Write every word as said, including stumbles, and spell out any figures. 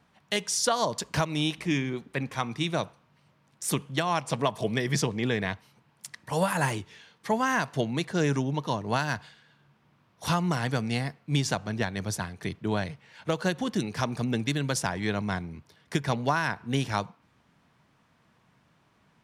exalt คำนี้คือเป็นคำที่แบบสุดยอดสำหรับผมในเอพิโซดนี้เลยนะเพราะว่าอะไรเพราะว่าผมไม่เคยรู้มาก่อนว่าความหมายแบบนี้มีศัพท์บัญญัติในภาษาอังกฤษด้วยเราเคยพูดถึงคำคำหนึ่งที่เป็นภาษาเยอรมันคือคำว่านี่ครับ